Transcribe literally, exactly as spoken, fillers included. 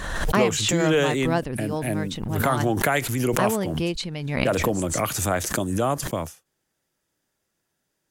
procedure in. Brother, en, en we gaan gewoon kijken wie erop afkomt. Ja, er komen dan achtenvijftig kandidaten op af.